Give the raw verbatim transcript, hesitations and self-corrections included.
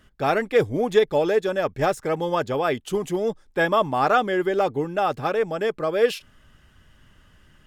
કારણ કે હું જે કોલેજ અને અભ્યાસક્રમોમાં જવા ઇચ્છું છું, તેમાં મારા મેળવેલા ગુણના આધારે મને પ્રવેશ